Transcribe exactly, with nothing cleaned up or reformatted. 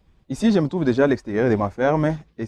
Ici, je me trouve déjà à l'extérieur de ma ferme et